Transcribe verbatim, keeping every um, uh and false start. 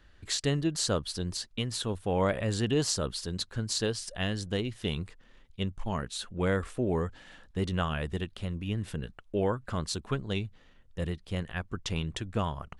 Extended substance, insofar as it is substance, consists, as they think, in parts, wherefore they deny that it can be infinite, or, consequently, that it can appertain to God.